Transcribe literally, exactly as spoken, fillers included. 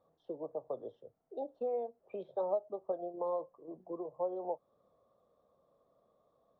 سقوط خودشه. این که پیشنهاد بکنیم ما گروه های